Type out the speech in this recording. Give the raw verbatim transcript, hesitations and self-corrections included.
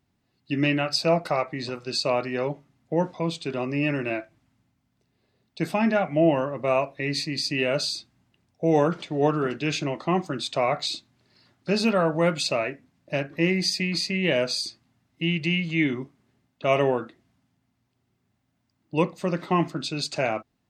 You may not sell copies of this audio or post it on the internet. To find out more about A C C S or to order additional conference talks, visit our website at a c c s e d u dot org. Look for the Conferences tab.